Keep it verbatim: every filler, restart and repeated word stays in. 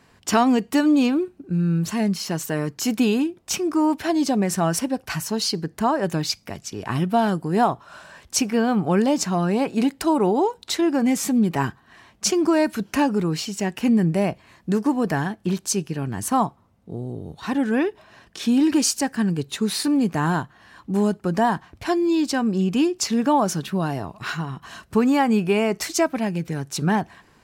정으뜸님 음, 사연 주셨어요. 주디 친구 편의점에서 새벽 다섯 시부터 여덟 시까지 알바하고요. 지금 원래 저의 일터로 출근했습니다. 친구의 부탁으로 시작했는데 누구보다 일찍 일어나서 오, 하루를 길게 시작하는 게 좋습니다. 무엇보다 편의점 일이 즐거워서 좋아요. 하, 본의 아니게 투잡을 하게 되었지만